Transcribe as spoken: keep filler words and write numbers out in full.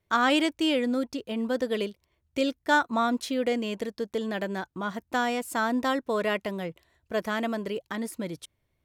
ആയിരത്തിഎഴുന്നൂറ്റിഎൺപതുകളിൽ തിൽക മാംഝിയുടെ നേതൃത്വത്തിൽ നടന്ന മഹത്തായ സാന്താൾ പോരാട്ടങ്ങൾ പ്രധാനമന്ത്രി അനുസ്മരിച്ചു.